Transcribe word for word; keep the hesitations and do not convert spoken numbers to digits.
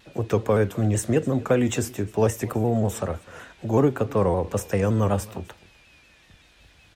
утопают в несметном количестве пластикового мусора, горы которого постоянно растут.